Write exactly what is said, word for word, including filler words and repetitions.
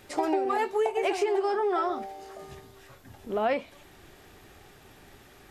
Exchange गरौँ न ल है।